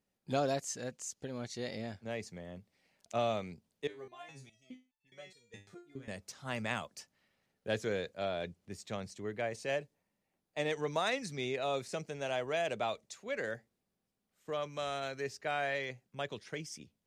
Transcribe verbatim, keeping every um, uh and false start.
No, that's that's pretty much it, yeah. Nice, man. Um, it reminds me, you, you mentioned they put you in a timeout. That's what uh, this Jon Stewart guy said. And it reminds me of something that I read about Twitter from uh, this guy, Michael Tracy.